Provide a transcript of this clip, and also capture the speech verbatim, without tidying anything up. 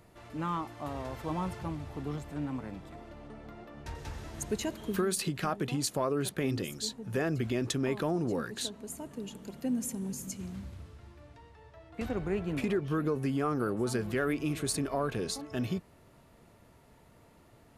на фламандском художественном рынке. First, he copied his father's paintings, then began to make own works. Peter Bruegel the Younger was a very interesting artist, and he